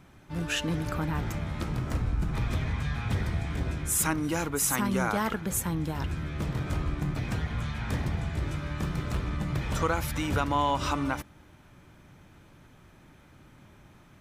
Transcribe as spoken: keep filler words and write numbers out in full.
فراموش نمی کند. سنگر به سنگر، سنگر به سنگر. تو رفتی و ما هم نف...